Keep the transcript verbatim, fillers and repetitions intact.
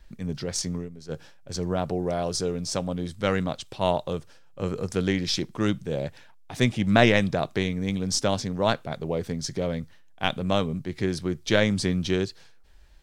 in the dressing room as a as a rabble-rouser and someone who's very much part of, of, of the leadership group there. I think he may end up being England's starting right back the way things are going at the moment, because with James injured,